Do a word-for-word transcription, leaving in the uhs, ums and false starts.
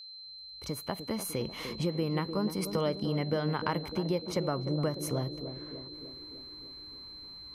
Představte si, že by na konci století nebyl na Arktidě třeba vůbec led.